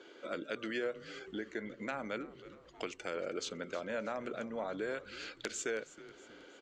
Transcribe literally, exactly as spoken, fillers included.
الأدوية، لكن نعمل، قلتها la semaine dernière، نعمل أنه على إرساء